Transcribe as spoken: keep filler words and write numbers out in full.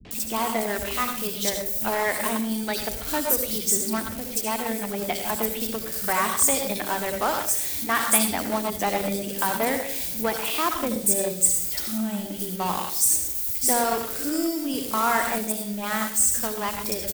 together package, or, or I mean, like the puzzle pieces weren't put together in a way that other people could grasp it in other books. Not saying that one is better than the other. What happens is time evolves. So who we are as a mass collective